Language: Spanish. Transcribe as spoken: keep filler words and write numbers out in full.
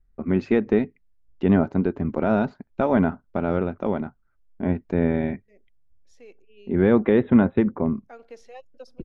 dos mil siete, tiene bastantes temporadas. Está buena, para verla, está buena. Este, Sí, sí, y y veo que es una sitcom. aunque sea en dos mil